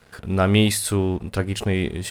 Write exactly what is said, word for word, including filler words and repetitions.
na miejscu tragicznej